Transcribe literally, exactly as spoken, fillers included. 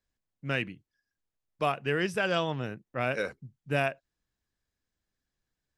maybe. But there is that element, right? Yeah. That